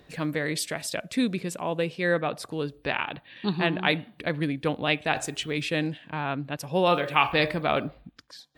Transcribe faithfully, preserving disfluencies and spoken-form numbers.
become very stressed out too, because all they hear about school is bad. Mm-hmm. And I, I really don't like that situation. Um, that's a whole other topic about